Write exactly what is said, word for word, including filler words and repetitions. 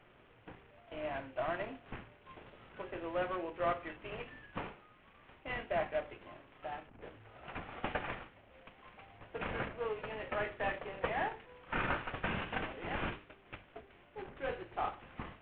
and darning. Click of the lever will drop your feed, and back up again. Back up. Put this little unit right back in there.